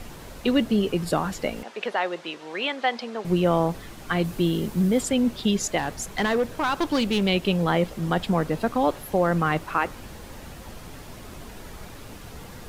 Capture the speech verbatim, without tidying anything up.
it would be exhausting because I would be reinventing the wheel. I'd be missing key steps, and I would probably be making life much more difficult for my podcast.